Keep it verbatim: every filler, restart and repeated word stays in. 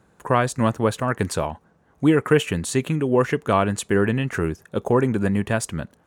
Christ, Northwest Arkansas. We are Christians seeking to worship God in spirit and in truth, according to the New Testament.